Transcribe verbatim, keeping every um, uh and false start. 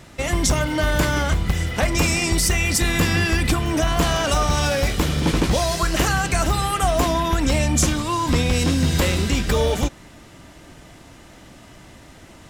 連春啊，係現四處空下來，我們下個好多年出面，平啲歌。